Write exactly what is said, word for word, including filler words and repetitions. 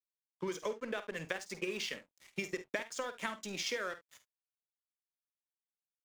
who has opened up an investigation. He's the Bexar County Sheriff